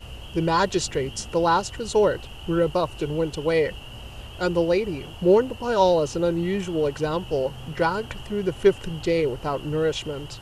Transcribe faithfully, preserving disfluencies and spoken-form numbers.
The magistrates, the last resort, were rebuffed and went away, and the lady, mourned by all as an unusual example, dragged through the fifth day without nourishment.